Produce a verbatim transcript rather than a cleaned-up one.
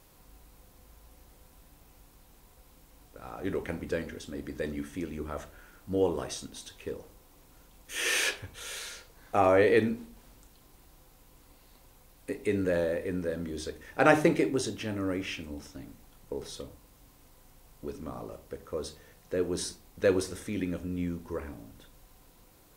uh, you know, can be dangerous. Maybe then you feel you have more license to kill. uh, in in their in their music, and I think it was a generational thing also with Mahler, because there was there was the feeling of new ground.